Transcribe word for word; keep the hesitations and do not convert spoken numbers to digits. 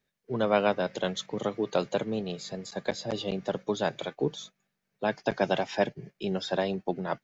Una vegada transcorregut el termini sense que s'haja interposat recurs, l'acte quedarà ferm i no serà impugnable.